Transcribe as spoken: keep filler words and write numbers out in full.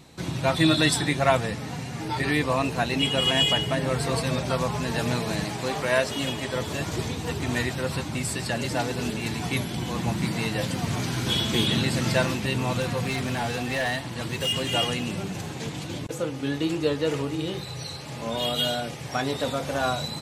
काफ़ी मतलब स्थिति खराब है, फिर भी भवन खाली नहीं कर रहे हैं। पाँच पाँच वर्षों से मतलब अपने जमे हुए हैं, कोई प्रयास नहीं उनकी तरफ से, जबकि मेरी तरफ से तीस से चालीस आवेदन दिए, लिखित और मौखिक दिए जा चुके हैं। दिल्ली संचार मंत्री महोदय को भी मैंने आवेदन दिया है, अभी तक कोई कार्रवाई नहीं हुई। सर बिल्डिंग जर्जर हो रही है और पानी टपक रहा